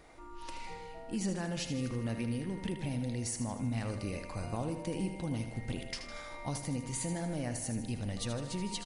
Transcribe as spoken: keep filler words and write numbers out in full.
I za današnju igru na vinilu pripremili smo melodije koje volite i poneku priču. Ostanite sa nama, ja sam Ivana Đorđević,